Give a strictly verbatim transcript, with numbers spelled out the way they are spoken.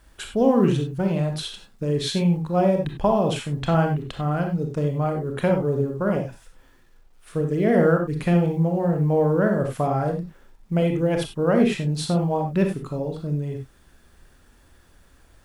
Explorers advanced. They seemed glad to pause from time to time that they might recover their breath, for the air, becoming more and more rarefied, made respiration somewhat difficult, and the